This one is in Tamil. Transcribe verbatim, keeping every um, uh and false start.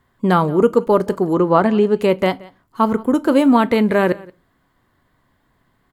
நான் ஊருக்கு போறதுக்கு ஒரு வாரம் லீவு கேட்டேன். அவர் கொடுக்கவே மாட்டேன்றாரு.